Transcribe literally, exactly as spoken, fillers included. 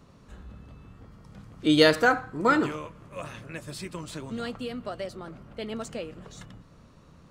Y ya está. Bueno. Yo uh, necesito un segundo. No hay tiempo, Desmond. Tenemos que irnos.